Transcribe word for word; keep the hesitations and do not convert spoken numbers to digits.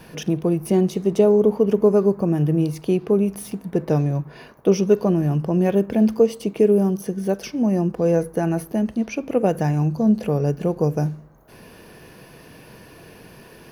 Roczni policjanci Wydziału Ruchu Drogowego Komendy Miejskiej Policji w Bytomiu, którzy wykonują pomiary prędkości kierujących, zatrzymują pojazdy, a następnie przeprowadzają kontrole drogowe.